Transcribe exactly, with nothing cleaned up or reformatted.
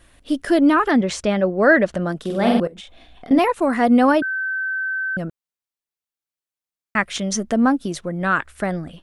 He could not understand a word of the monkey language, and therefore had no idea actions that the monkeys were not friendly.